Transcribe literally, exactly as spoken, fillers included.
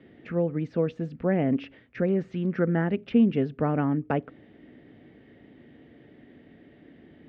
Natural Resources branch, Trey has seen dramatic changes brought on by